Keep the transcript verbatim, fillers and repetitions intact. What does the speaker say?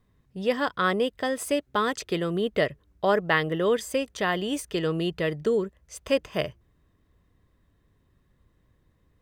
यह आनेकल से पाँच किलोमीटर और बैंगलोर से चालीस किलोमीटर दूर स्थित है।